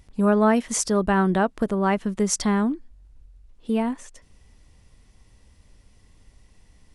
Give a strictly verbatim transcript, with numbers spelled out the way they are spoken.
"Your life is still bound up with the life of this town?" he asked.